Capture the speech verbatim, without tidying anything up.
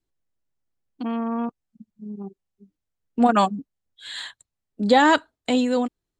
Mm, bueno, ya he ido